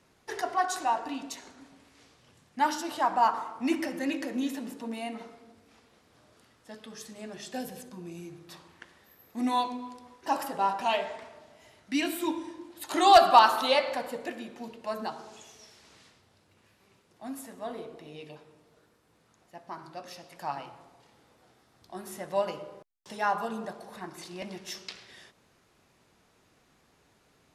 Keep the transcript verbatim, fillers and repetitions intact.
Така plačljiva priča. Našto ih ja ba nikad za nikad nisam spomenula. Zato što nema šta za spomenuti. Ono, kako se ba kaje? Bili su skroz ba slijep kad se prvi put poznao. On se voli pegla. Zapamti, dobro šta ti kaje. On se voli. Da ja volim da kuham srijednjaču.